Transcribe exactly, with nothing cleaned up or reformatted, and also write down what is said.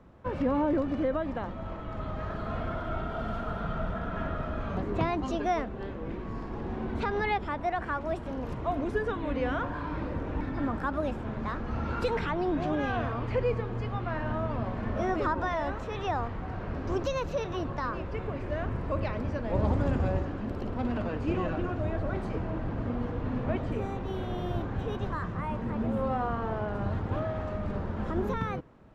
야, 여기 대박이다. 저는 지금 선물을 받으러 가고 있습니다. 어, 무슨 선물이야? 한번 가보겠습니다. 지금 가는 중이에요. 트리 좀 찍어봐요. 이거 봐봐요, 트리요. 무지개 트리 있다. 찍고 있어요? 거기 아니잖아요. 어, 카메라 가야지. 카메라 가야지. 뒤로, 뒤로 돌려서 옳지. 옳지. 트리, 트리가 아예 가렸어. 우와. 감사.